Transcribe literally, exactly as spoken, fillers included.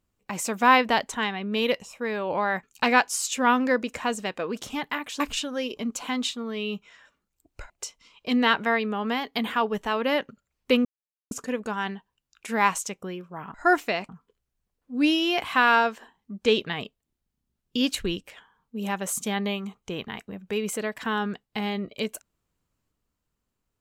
I survived that time, I made it through, or I got stronger because of it. But we can't actually, actually intentionally put in that very moment, and how without it, things could have gone drastically wrong. Perfect. We have date night. Each week, we have a standing date night. We have a babysitter come, and it's